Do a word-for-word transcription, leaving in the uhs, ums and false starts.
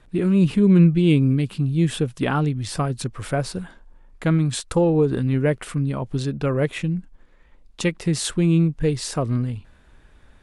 The only human being making use of the alley besides the professor, coming stalwart and erect from the opposite direction, checked his swinging pace suddenly.